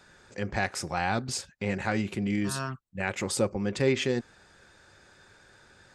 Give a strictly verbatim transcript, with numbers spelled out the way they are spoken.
Impax Labs and how you can use uh, natural supplementation